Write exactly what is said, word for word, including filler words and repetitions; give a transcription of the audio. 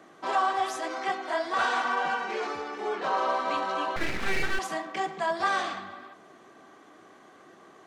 Plores en català. vint-i-quatre hores en català.